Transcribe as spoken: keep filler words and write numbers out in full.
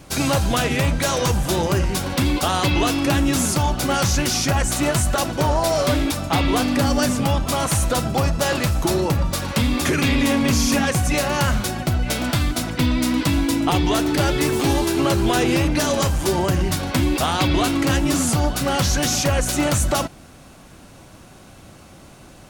Над моей головой облака несут наше счастье с тобой. Облака возьмут нас с тобой далеко крыльями счастья. Облака бегут над моей головой. Облака несут наше счастье с тобой.